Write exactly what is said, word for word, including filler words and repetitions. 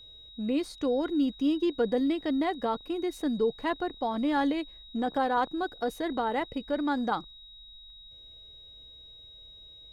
में स्टोर नीतियें गी बदलने कन्नै गाह्कें दे संदोखै पर पौने आह्‌ले नकारात्मक असर बारै फिकरमंद आं।